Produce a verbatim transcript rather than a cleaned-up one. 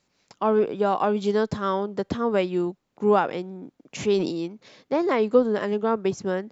ori~ your original town the town where you grew up and train in then like you go to the underground basement